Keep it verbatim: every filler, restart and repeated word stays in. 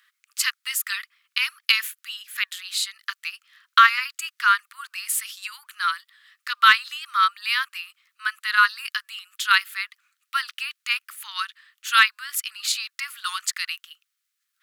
Chhattisgarh M F P federation ਅਤੇ ਆਈ I T Kanpur ਦੇ ਸਹਿਯੋਗ ਨਾਲ ਕਬਾਇਲੀ ਮਾਮਲਿਆਂ ਦੇ ਮੰਤਰਾਲੇ ਅਧੀਨ ਟ੍ਰਾਈਫੈਡ ਭਲਕੇ tech for tribals initiative launch ਕਰੇਗੀ।